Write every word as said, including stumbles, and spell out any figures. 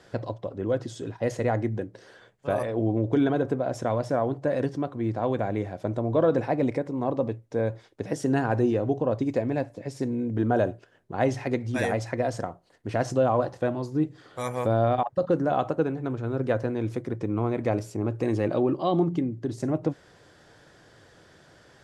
كانت ابطا. دلوقتي الس- الحياه سريعه جدا، ف... اه. وكل مدى بتبقى اسرع واسرع، وانت رتمك بيتعود عليها. فانت مجرد الحاجه اللي كانت النهارده بت... بتحس انها عاديه، بكره تيجي تعملها تحس ان بالملل، عايز حاجه جديده، ايوه. عايز حاجه اسرع، مش عايز تضيع وقت. فاهم قصدي؟ اها. فاعتقد لا، اعتقد ان احنا مش هنرجع تاني لفكره ان هو نرجع للسينمات تاني زي الاول. اه ممكن السينمات